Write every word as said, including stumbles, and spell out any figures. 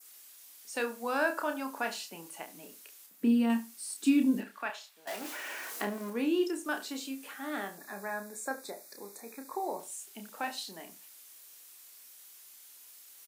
So work on your questioning technique. Be a student of questioning and read as much as you can around the subject or take a course in questioning.